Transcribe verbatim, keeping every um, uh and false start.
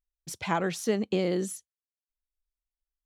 Patterson is